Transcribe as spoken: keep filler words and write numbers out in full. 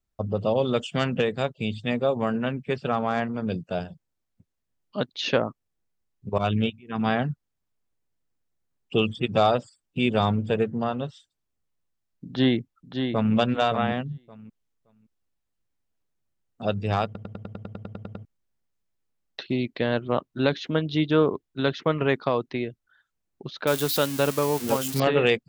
अब बताओ, लक्ष्मण रेखा खींचने का वर्णन किस रामायण में मिलता है? अच्छा। वाल्मीकि रामायण, तुलसीदास की रामचरितमानस, जी। जी। कंबन रामायण, अध्यात्म। ठीक है, रा- लक्ष्मण जी जो लक्ष्मण रेखा होती है, उसका जो संदर्भ है वो कौन लक्ष्मण से? रेखा